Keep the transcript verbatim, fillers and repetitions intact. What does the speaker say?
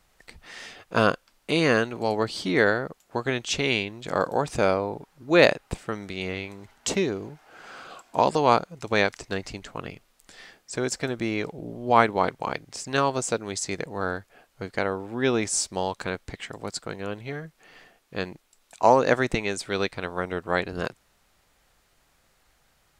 Uh, and while we're here, we're going to change our ortho width from being two all the way, the way up to nineteen twenty. So it's going to be wide, wide, wide. So now all of a sudden we see that we're, we've got a really small kind of picture of what's going on here. And all everything is really kind of rendered right in that